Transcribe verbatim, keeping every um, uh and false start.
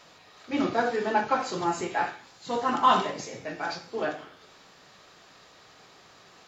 Minun täytyy mennä katsomaan sitä. Suothan anteeksi, etten pääse tulemaan.